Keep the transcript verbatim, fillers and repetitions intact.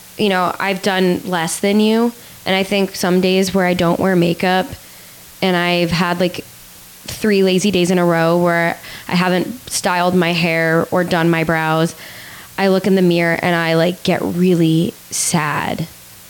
you know, I've done less than you. And I think some days where I don't wear makeup and I've had like three lazy days in a row where I haven't styled my hair or done my brows, I look in the mirror and I like get really sad